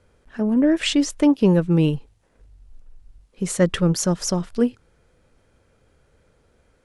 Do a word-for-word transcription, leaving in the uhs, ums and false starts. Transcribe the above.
I wonder if she's thinking of me, he said to himself softly.